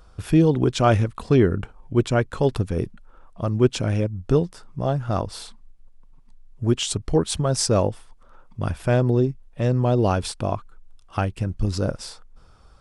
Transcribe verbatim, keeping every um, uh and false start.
The field which I have cleared, which I cultivate, on which I have built my house, which supports myself, my family, and my livestock, I can possess.